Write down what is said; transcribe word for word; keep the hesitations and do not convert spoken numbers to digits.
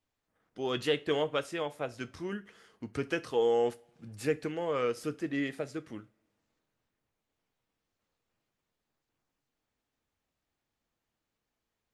pour directement passer en phase de poule ou peut-être en directement euh, sauter les phases de poule.